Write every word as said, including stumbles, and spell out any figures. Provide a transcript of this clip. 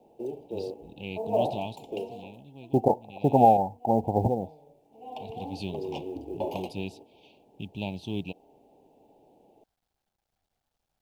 pues, eh, con los trabajos que puedo tener en el juego, Sí, de co- sí, manera como, como de profesiones. las profesiones, sí. Entonces, mi plan es subir